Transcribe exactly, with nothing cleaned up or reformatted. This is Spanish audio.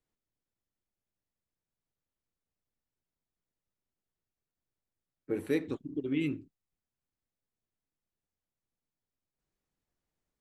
Perfecto, súper bien.